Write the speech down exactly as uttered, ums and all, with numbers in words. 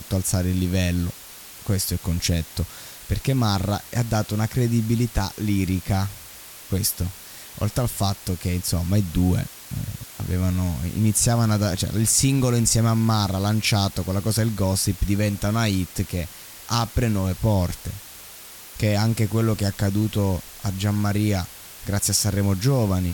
alzare il livello, questo è il concetto, perché Marra ha dato una credibilità lirica, questo, oltre al fatto che insomma i due eh, avevano iniziavano a cioè il singolo insieme a Marra lanciato con la cosa del gossip diventa una hit che apre nuove porte, che è anche quello che è accaduto a Gianmaria grazie a Sanremo Giovani,